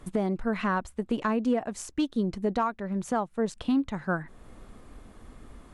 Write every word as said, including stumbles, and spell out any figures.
Then perhaps that the idea of speaking to the doctor himself first came to her.